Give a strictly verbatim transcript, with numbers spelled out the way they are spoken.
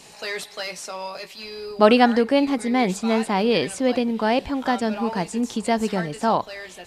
머리 감독은 하지만 지난 사 일 스웨덴과의 평가전 후 가진 기자회견에서